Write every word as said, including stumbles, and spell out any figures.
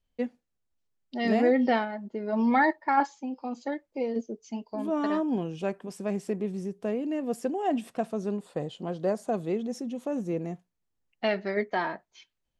É né? verdade, vamos marcar sim, com certeza, de se encontrar. Vamos, já que você vai receber visita aí, né? Você não é de ficar fazendo festa, mas dessa vez decidiu fazer, né? É verdade.